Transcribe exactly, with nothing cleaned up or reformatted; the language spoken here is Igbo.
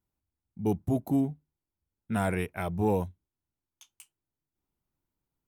bụ puku narị abụọ.